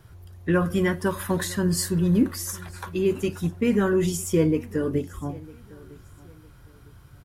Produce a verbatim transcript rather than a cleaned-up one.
L'ordinateur fonctionne sous Linux et est équipé d'un logiciel lecteur d'écran.